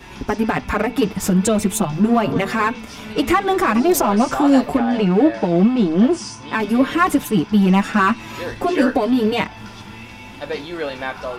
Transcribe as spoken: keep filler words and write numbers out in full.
ปฏิบัติภารกิจสนโจสิบสองด้วยนะคะอีกท่านหนึ่งค่ะท่านที่สองก็คือคุณหลิวโป๋หมิงอายุห้าสิบสี่ปีนะคะคุณหลิวโป๋หมิงเนี่ย